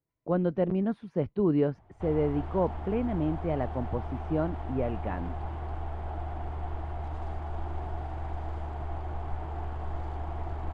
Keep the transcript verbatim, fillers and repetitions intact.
Cuando terminó sus estudios, se dedicó plenamente a la composición y al canto.